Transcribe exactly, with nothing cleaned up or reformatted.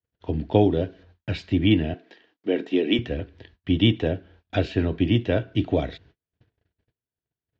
com coure, estibina, berthierita, pirita, arsenopirita i quars.